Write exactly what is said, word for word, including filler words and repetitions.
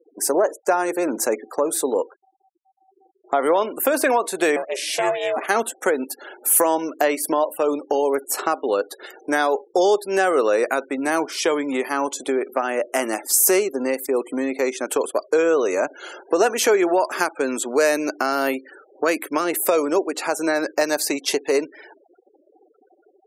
So let's dive in and take a closer look. Hi everyone, the first thing I want to do is show you how to print from a smartphone or a tablet. Now, ordinarily, I'd be now showing you how to do it via N F C, the near field communication I talked about earlier. But let me show you what happens when I wake my phone up, which has an N F C chip in,